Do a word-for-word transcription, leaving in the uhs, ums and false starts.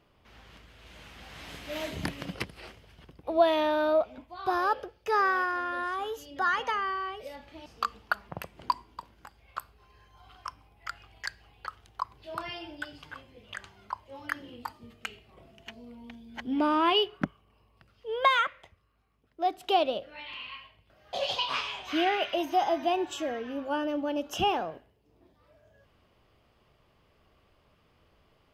Well, bye guys. Bye guys. Join these stupid ones. Join these stupid ones. My map. Let's get it. Here is the adventure you wanna wanna tell.